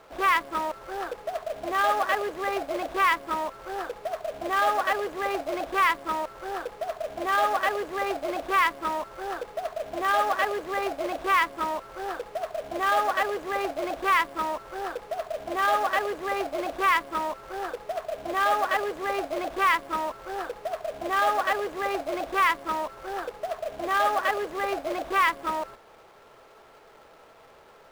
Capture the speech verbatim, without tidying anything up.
Castle. No, I was raised in a castle. No, I was raised in a castle. No, I was raised in a castle. No, I was raised in a castle. No, I was raised in a castle. No, I was raised in a castle. No, I was raised in a castle. No, I was raised in a castle. No, I was raised in a castle.